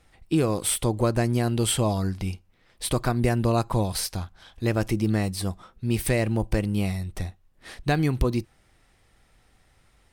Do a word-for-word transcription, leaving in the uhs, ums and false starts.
Io sto guadagnando soldi, sto cambiando la costa, levati di mezzo, mi fermo per niente. Dammi un po' di